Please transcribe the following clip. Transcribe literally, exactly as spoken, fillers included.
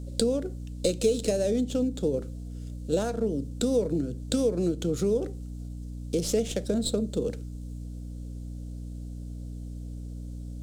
tour et qu'il cada une son tour. La roue tourne, tourne toujours, et c'est chacun son tour.